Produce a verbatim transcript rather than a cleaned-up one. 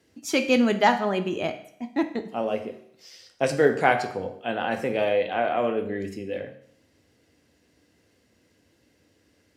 Chicken would definitely be it. I like it. That's very practical, and I think I, I, I would agree with you there.